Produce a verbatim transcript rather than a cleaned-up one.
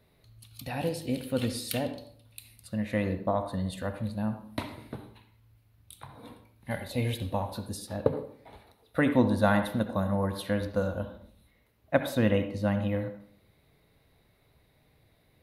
that is it for this set. It's going to show you the box and instructions now. Alright, so here's the box of this set. It's pretty cool designs from the Clone Wars. There's the Episode eight design here.